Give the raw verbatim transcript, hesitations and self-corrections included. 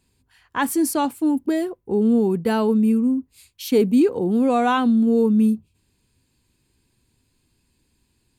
A ti sọ fún un pé òun ò da omi rú, ṣebí òun rọra ń mu omi.